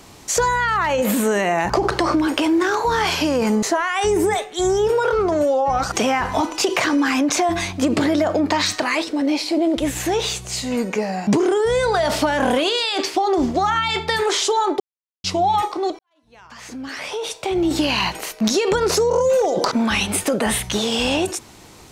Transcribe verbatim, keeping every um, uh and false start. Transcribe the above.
Scheiße! Guck doch mal genauer hin. Scheiße, immer noch. Der Optiker meinte, die Brille unterstreicht meine schönen Gesichtszüge. Brille verrät von weitem schon, du Choknut. Was mache ich denn jetzt? Geben zurück. Meinst du, das geht?